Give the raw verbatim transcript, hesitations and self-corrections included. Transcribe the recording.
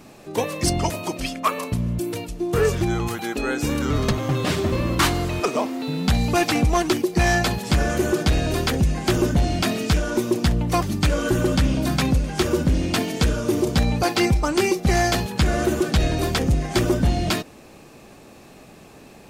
Go is go copy. Presido with the presido. Allah. But the money there. But the money there.